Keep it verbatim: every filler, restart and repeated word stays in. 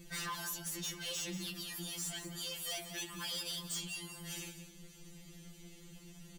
Housing situation in areas and years I've been waiting to